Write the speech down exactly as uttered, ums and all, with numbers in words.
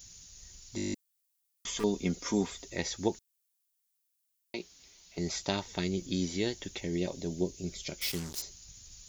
This also improved as work and staff find it easier to carry out the work instructions.